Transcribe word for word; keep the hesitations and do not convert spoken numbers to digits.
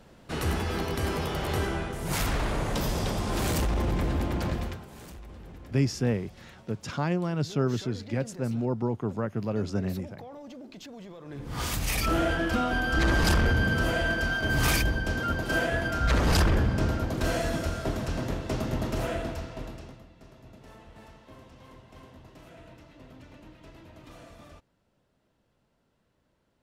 They say the Thailand Services gets them more broker of record letters than anything.